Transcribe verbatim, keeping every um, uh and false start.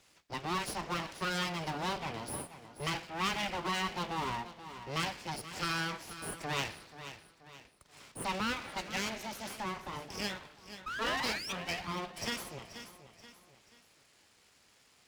The voice of one crying in the wilderness, like water the wild below, life is child's strength. So Mark begins us to start on quoting from the Old Testament.